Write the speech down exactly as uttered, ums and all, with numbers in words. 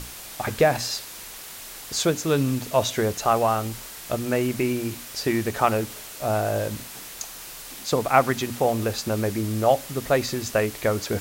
I guess Switzerland, Austria, Taiwan are maybe, to the kind of uh, sort of average informed listener, maybe not the places they'd go to